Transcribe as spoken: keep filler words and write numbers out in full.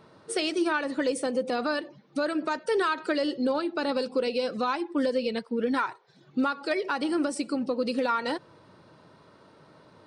செய்தியாளர்களை சந்தித்த அவர் வரும் பத்து நாட்களில் நோய் பரவல் குறைய வாய்ப்புள்ளது என கூறினார். மக்கள் அதிகம் வசிக்கும் பகுதிகளான